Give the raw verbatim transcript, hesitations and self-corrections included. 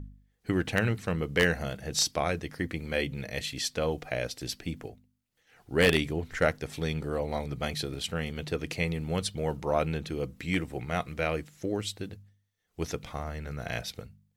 who returning from a bear hunt had spied the creeping maiden as she stole past his people. Red Eagle tracked the fleeing girl along the banks of the stream until the canyon once more broadened into a beautiful mountain valley forested with the pine and the aspen.